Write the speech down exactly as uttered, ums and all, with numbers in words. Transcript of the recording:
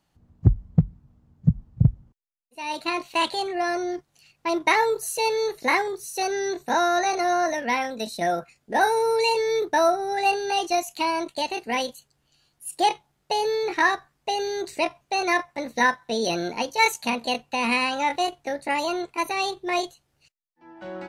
I can't feckin' run. I'm bouncing, flouncing, falling all around the show. Rolling, bowling, I just can't get it right. Skipping, hopping, tripping up and flopping, I just can't get the hang of it, though trying as I might.